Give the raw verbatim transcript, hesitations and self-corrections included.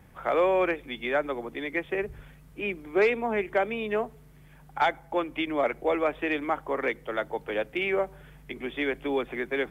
trabajadores, liquidando como tiene que ser, y vemos el camino a continuar, cuál va a ser el más correcto, la cooperativa. Inclusive estuvo el secretario